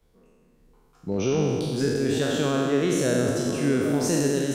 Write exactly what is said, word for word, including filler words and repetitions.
Bonjour. Vous êtes chercheur à l'I R I S, à l'Institut français d'analyse